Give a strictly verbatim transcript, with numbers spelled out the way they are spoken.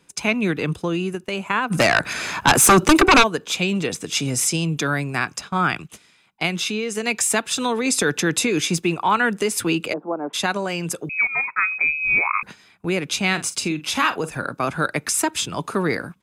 tenured employee that they have there. Uh, so think about all the changes that she has seen during that time. And she is an exceptional researcher, too. She's being honored this week as one of Chatelain's. We had a chance to chat with her about her exceptional career.